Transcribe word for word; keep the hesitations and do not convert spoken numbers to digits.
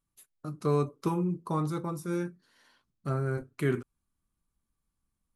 तो तुम कौन से कौन से अ, किरदार